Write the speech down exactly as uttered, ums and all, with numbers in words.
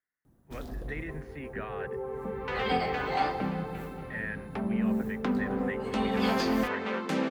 Well, they didn't see God. And we often make the same mistake.